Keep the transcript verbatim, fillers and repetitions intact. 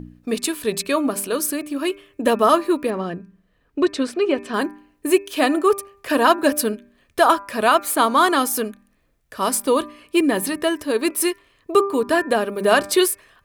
مےٚ چھ فرٛجہ كیو مسلو سۭتۍ یہوے دباو ہیُو پیوان۔ بہٕ چھس نہٕ یژھان ز کھٮ۪ن گوٚژھ خراب گژھن تہٕ اکھ خراب سامان آسن، خاص طور یہ نظر تل تھٲوتھ ز بہٕ کوتاہ دارمدار چھس۔